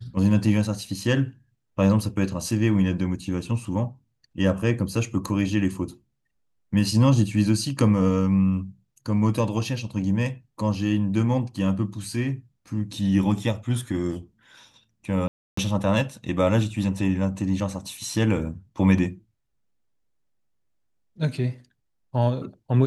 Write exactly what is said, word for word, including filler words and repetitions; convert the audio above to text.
Dans une intelligence artificielle, par exemple, ça peut être un C V ou une lettre de motivation souvent. Et après, comme ça, je peux corriger les fautes. Mais sinon, j'utilise aussi comme, euh, comme moteur de recherche, entre guillemets, quand j'ai une demande qui est un peu poussée, plus, qui requiert plus que, que recherche Internet, et ben là, j'utilise l'inté- l'intelligence artificielle euh, pour m'aider. Ok. En, en